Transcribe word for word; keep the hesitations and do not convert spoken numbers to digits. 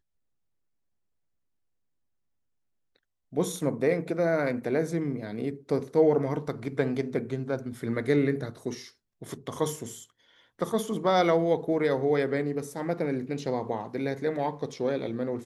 بص، مبدئيا كده انت لازم يعني ايه تطور مهارتك جدا جدا جدا في المجال اللي انت هتخشه وفي التخصص. تخصص بقى لو هو كوري او هو ياباني، بس عامة الاتنين شبه بعض. اللي هتلاقيه معقد شوية الالماني